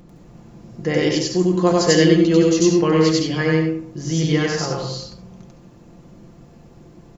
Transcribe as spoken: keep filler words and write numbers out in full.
There is food court selling Teochew porridge behind Zelia's house.